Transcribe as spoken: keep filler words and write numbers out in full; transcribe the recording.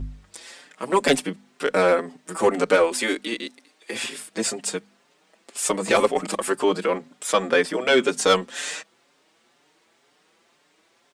I'm not going to be um, recording the bells. You, you, if you've listened to some of the other ones that I've recorded on Sundays, you'll know that um,